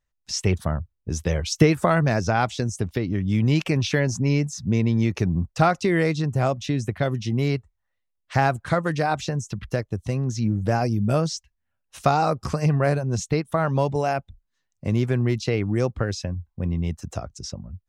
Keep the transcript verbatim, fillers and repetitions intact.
State Farm is there. State Farm has options to fit your unique insurance needs, meaning you can talk to your agent to help choose the coverage you need, have coverage options to protect the things you value most, file a claim right on the State Farm mobile app, and even reach a real person when you need to talk to someone.